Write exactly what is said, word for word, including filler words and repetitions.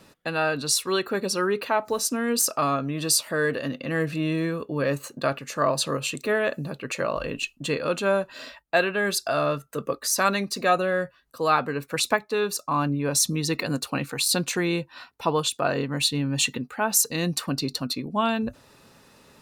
And uh, just really quick as a recap, listeners, um, you just heard an interview with Doctor Charles Hiroshi Garrett and Doctor Cheryl J. Oja, editors of the book Sounding Together, Collaborative Perspectives on U S Music in the twenty-first Century, published by University of Michigan Press in twenty twenty-one.